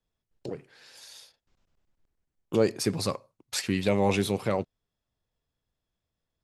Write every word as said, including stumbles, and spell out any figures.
Oui. Oui, c'est pour ça. Parce qu'il vient venger son frère.